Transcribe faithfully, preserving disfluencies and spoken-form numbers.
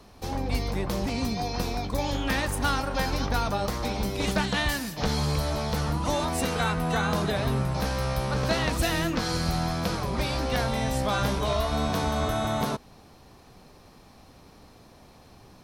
התקדתי, כונס הרבה נדברתי, כי ואין רוצה רק קודם, מתזן, מין גם יש בלבו.